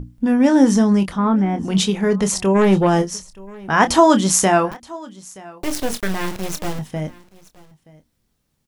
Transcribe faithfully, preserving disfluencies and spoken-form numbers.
Marilla's only comment when she heard the story was, "I told you so." This was for Matthew's benefit.